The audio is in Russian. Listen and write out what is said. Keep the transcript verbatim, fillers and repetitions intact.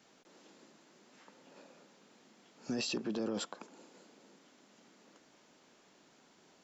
Настя пидораска